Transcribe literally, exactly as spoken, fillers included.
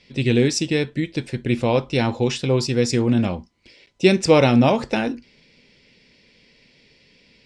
Die Lösungen bieten für Private auch kostenlose Versionen an. Die haben zwar auch Nachteile.